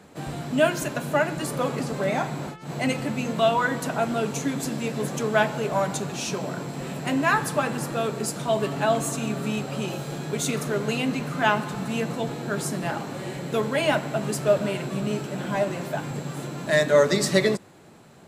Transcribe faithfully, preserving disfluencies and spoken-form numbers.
Notice that the front of this boat is a ramp, and it could be lowered to unload troops and vehicles directly onto the shore. And that's why this boat is called an L C V P, which stands for Landing Craft Vehicle Personnel. The ramp of this boat made it unique and highly effective. And are these Higgins